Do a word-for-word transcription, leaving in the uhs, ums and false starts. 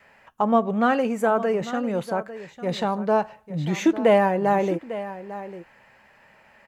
Ama bunlarla hizada yaşamıyorsak, yaşamda düşük değerlerle